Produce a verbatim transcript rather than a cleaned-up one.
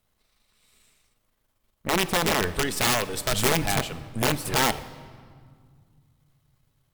Maybe ten years. Pretty solid, especially with Hashem. Then top.